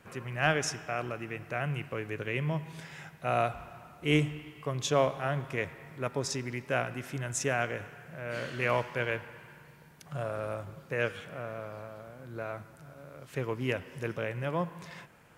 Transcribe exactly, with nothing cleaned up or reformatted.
terminare, si parla di vent'anni, poi vedremo, eh, e con ciò anche la possibilità di finanziare eh, le opere eh, per eh, la ferrovia del Brennero.